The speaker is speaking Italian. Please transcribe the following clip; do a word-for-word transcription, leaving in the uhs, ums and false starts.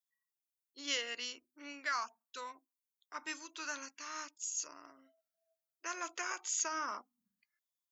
Ieri un gatto ha bevuto dalla tazza. Dalla tazza!